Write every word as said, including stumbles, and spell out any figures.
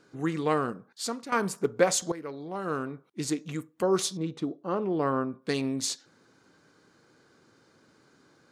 relearn. Sometimes the best way to learn is that you first need to unlearn things